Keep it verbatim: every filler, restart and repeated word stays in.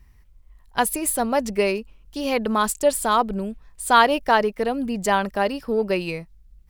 ਅਸੀਂ ਸਮਝ ਗਏ ਕੀ ਹੈਡਮਾਸਟਰ ਸਾਬ ਨੂੰ ਸਾਰੇ ਕਾਰਿਕਰਮ ਦੀ ਜਾਣਕਾਰੀ ਹੋ ਗਈ ਏ.